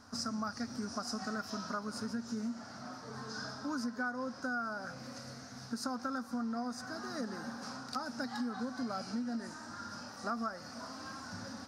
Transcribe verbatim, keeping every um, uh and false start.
Essa marca aqui, eu passei o telefone pra vocês aqui, hein? Use, garota. Pessoal, o telefone nosso, cadê ele? Ah, tá aqui, ó, do outro lado, me enganei. Lá vai.